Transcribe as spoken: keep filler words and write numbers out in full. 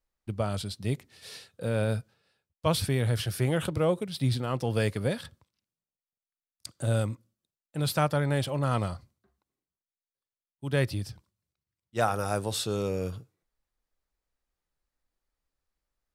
de basis Dick. Uh, Pasveer heeft zijn vinger gebroken, dus die is een aantal weken weg. Um, en dan staat daar ineens Onana. Hoe deed hij het? Ja, nou, hij was... Uh...